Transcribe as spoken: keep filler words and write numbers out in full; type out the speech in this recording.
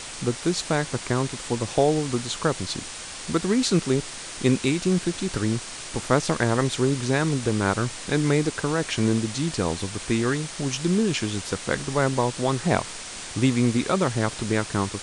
but this fact accounted for the whole of the discrepancy. But recently, in eighteen fifty-three, Professor Adams re-examined the matter and made a correction in the details of the theory which diminishes its effect by about one half, leaving the other half to be accounted